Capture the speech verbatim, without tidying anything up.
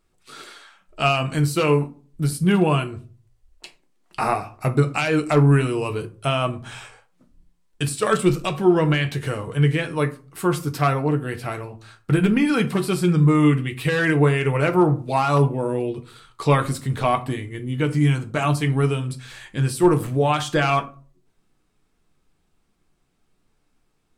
Um, and so this new one, ah, I've been, I, I really love it. Um, it starts with Upper Romantico. And again, like, first the title, what a great title. But it immediately puts us in the mood to be carried away to whatever wild world Clark is concocting. And you got the, you know, the bouncing rhythms and this sort of washed out